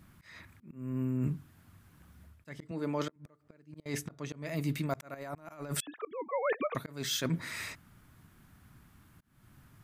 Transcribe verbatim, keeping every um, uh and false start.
Mm, tak jak mówię, może Brock Purdy nie jest na poziomie M V P Matta Ryana, ale w trochę wyższym.